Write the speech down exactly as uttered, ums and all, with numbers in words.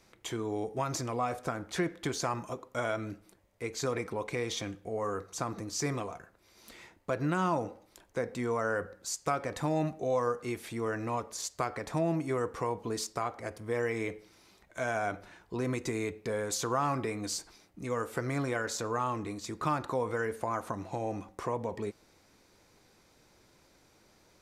to once-in-a-lifetime trip to some um, exotic location or something similar. But now that you are stuck at home, or if you're not stuck at home, you're probably stuck at very uh, limited uh, surroundings, your familiar surroundings. You can't go very far from home, probably.